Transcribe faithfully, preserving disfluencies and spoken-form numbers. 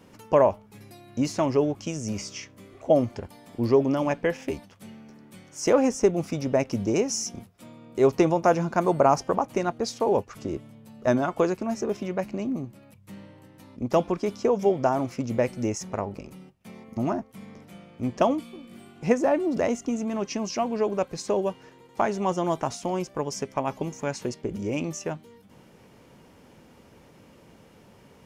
Pro, isso é um jogo que existe. Contra, o jogo não é perfeito. Se eu recebo um feedback desse, eu tenho vontade de arrancar meu braço para bater na pessoa, porque é a mesma coisa que não receber feedback nenhum. Então por que que eu vou dar um feedback desse para alguém? Não é? Então reserve uns dez, quinze minutinhos, joga o jogo da pessoa, faz umas anotações para você falar como foi a sua experiência.